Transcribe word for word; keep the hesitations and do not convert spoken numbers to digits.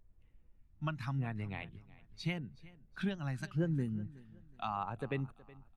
มันทำงานยังไงเช่นเครื่องอะไรสักเครื่องหนึ่งอาจจะเป็น